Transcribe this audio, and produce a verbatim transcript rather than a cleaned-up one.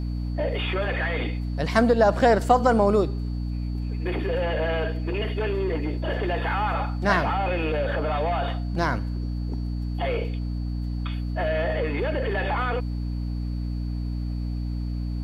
شلونك عيني؟ الحمد لله بخير، تفضل مولود. بس بالنسبه للاسعار، نعم، اسعار الخضروات، نعم، اي زياده الاسعار